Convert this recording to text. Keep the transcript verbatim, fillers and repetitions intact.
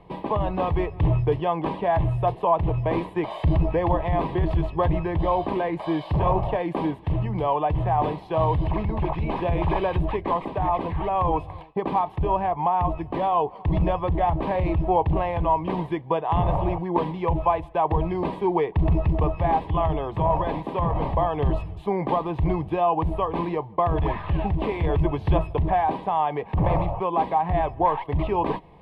Fun of it, the younger cats, I taught the basics. They were ambitious, ready to go places, showcases, you know, like talent shows. We knew the D Js, they let us pick our styles and flows. Hip-hop still had miles to go. We never got paid for playing on music, but honestly, we were neophytes that were new to it. But fast learners, already serving burners. Soon brothers knew Dell was certainly a burden. Who cares? It was just a pastime. It made me feel like I had worth and killed a